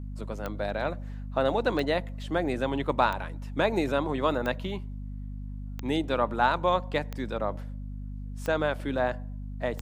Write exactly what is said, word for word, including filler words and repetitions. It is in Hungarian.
azok az emberrel, hanem oda megyek, és megnézem mondjuk a bárányt. Megnézem, hogy van-e neki négy darab lába, kettő darab szeme, füle, egy